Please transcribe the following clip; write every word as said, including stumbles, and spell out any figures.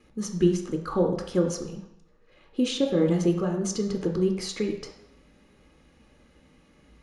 This beastly cold kills me." He shivered as he glanced into the bleak street.